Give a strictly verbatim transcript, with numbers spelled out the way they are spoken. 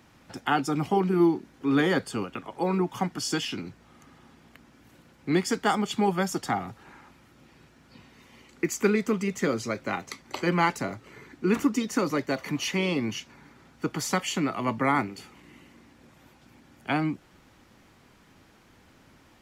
It adds a whole new layer to it, a whole new composition. Makes it that much more versatile. It's the little details like that. They matter. Little details like that can change the perception of a brand. And